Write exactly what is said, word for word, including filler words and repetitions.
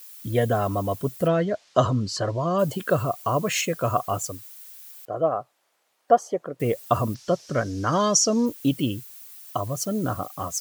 यदा मम पुत्राय अहं सर्वाधिकः आवश्यकः आसं तदा तस्य कृते अहं तत्र नासम् इति अवसन्नः आसम्।